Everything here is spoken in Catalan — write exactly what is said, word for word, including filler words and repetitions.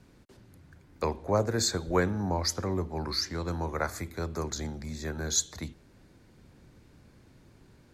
El quadre següent mostra l'evolució demogràfica dels indígenes Txí.